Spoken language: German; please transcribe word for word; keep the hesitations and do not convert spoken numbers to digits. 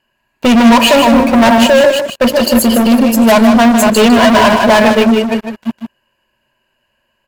Wegen Mobbing und Camacho richtete sich in diesem Zusammenhang zudem eine Anklage gegen